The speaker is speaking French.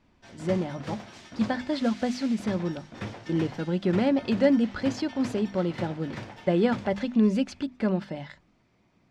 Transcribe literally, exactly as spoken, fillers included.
énervants qui partagent leur passion des cerfs-volants. Ils les fabriquent eux-mêmes et donnent des précieux conseils pour les faire voler. D'ailleurs, Patrick nous explique comment faire.